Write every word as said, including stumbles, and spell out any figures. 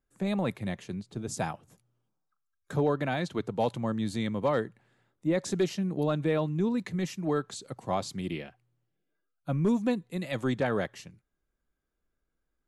Family Connections to the South. Co-organized with the Baltimore Museum of Art, the exhibition will unveil newly commissioned works across media. A movement in every direction.